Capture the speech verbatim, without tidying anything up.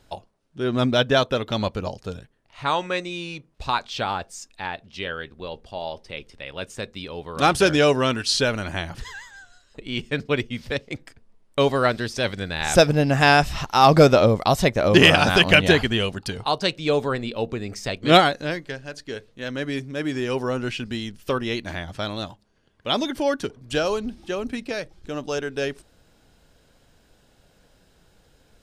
I doubt that'll come up at all today. How many pot shots at Jared will Paul take today? Let's set the over-under. I'm setting the over-under seven and a half. Ian, what do you think? Over under seven and a half. Seven and a half. I'll go the over. I'll take the over. Yeah, on that I think one, I'm yeah. taking the over too. I'll take the over in the opening segment. All right, okay, that's good. Yeah, maybe maybe the over under should be thirty-eight and a half. I don't know, but I'm looking forward to it. Joe and Joe and P K coming up later today.